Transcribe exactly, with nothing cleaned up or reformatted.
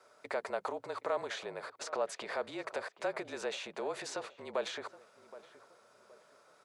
как на крупных промышленных, складских объектах, так и для защиты офисов, небольших